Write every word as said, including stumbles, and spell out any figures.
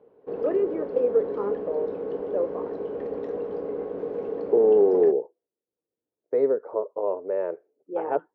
What is your favorite console so far? Oh, favorite con- oh man. Yeah. I have